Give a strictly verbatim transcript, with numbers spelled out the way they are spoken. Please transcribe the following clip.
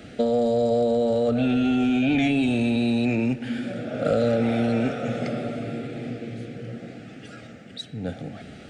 آمين. آمين. بسم الله الرحمن الرحيم.